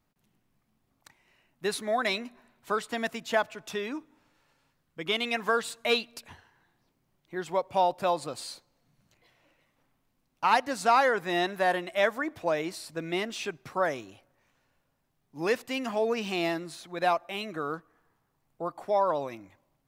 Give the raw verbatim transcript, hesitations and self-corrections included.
This morning, First Timothy chapter two, beginning in verse eight, here's what Paul tells us. I desire then that in every place the men should pray, lifting holy hands without anger or quarreling.